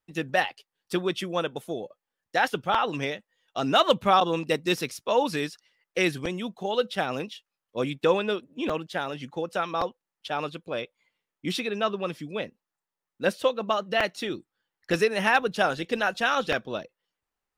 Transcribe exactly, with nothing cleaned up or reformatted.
it back to what you wanted before. That's the problem here. Another problem that this exposes is when you call a challenge or you throw in the, you know, the challenge, you call timeout, challenge a play, you should get another one if you win. Let's talk about that too, because they didn't have a challenge. They could not challenge that play.